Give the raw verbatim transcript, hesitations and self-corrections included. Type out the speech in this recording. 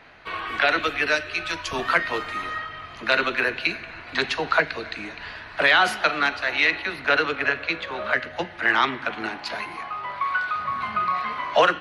गर्भगृह की जो चौखट होती है, गर्भगृह की जो चौखट होती है, प्रयास करना चाहिए कि उस गर्भगृह की चौखट को प्रणाम करना चाहिए। और